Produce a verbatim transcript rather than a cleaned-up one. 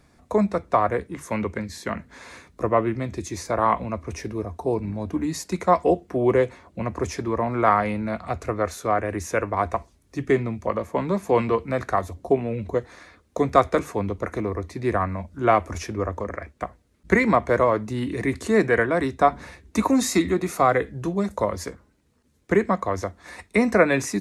contattare il fondo pensione. Probabilmente ci sarà una procedura con modulistica oppure una procedura online attraverso area riservata. Dipende un po' da fondo a fondo, nel caso comunque contatta il fondo perché loro ti diranno la procedura corretta. Prima però di richiedere la R I T A ti consiglio di fare due cose. Prima cosa, entra nel sito